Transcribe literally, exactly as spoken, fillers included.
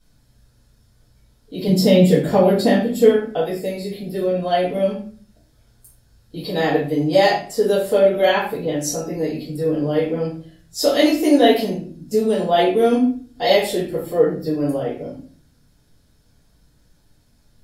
You can change your color temperature, other things you can do in Lightroom. You can add a vignette to the photograph, again, something that you can do in Lightroom. So anything that I can do in Lightroom, I actually prefer to do in Lightroom.